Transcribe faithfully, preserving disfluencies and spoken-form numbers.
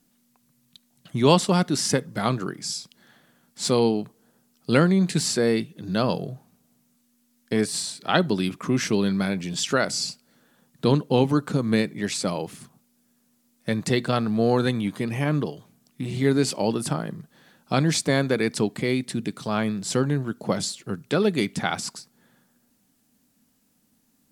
You also have to set boundaries. So learning to say no is, I believe, crucial in managing stress. Don't overcommit yourself and take on more than you can handle. You hear this all the time. Understand that it's okay to decline certain requests or delegate tasks